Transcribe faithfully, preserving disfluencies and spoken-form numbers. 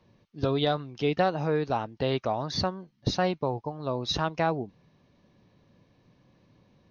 老友唔記得去藍地港深西部公路參加活